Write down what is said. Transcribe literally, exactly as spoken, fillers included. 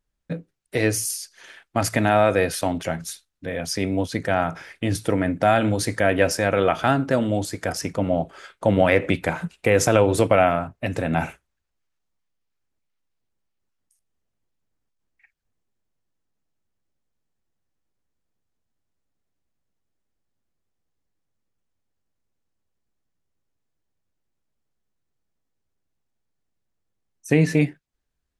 Es más que nada de soundtracks, de así música instrumental, música ya sea relajante o música así como, como épica, que esa la uso para entrenar. Sí, sí.